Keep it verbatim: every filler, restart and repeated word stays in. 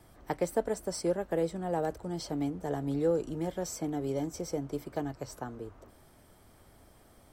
Aquesta prestació requereix un elevat coneixement de la millor i més recent evidència científica en aquest àmbit.